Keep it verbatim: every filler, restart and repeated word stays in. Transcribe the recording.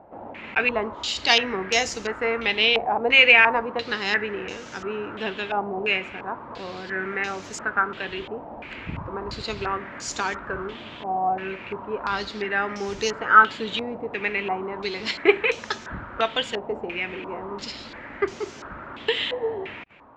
अभी lunch time हो गया। सुबह से मैंने मैंने रेयान अभी तक नहाया भी नहीं है, अभी घर का काम हो गया है सारा और मैं ऑफिस का काम कर रही थी तो मैंने सोचा ब्लॉग स्टार्ट करूं। और क्योंकि आज मेरा मोटे से आँख सूजी हुई थी तो मैंने लाइनर भी लगाया प्रॉपर सरफेस एरिया मिल गया मुझे।